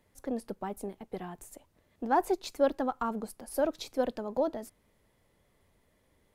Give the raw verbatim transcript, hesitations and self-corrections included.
наступательной операции. двадцать четвёртого августа тысяча девятьсот сорок четвёртого года